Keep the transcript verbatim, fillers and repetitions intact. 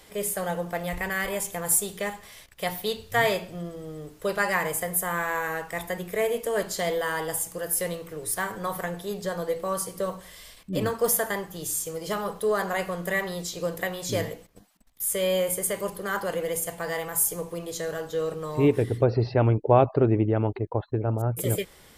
Questa è una compagnia canaria, si chiama Seeker, che affitta e mh, puoi pagare senza carta di credito e c'è la- l'assicurazione inclusa, no franchigia, no deposito e Mm, non costa tantissimo. Diciamo tu andrai con tre amici, con tre amici mm. arri- se, se sei fortunato arriveresti a pagare massimo quindici euro al Sì, giorno. perché poi se siamo in quattro dividiamo anche i costi della Se macchina. si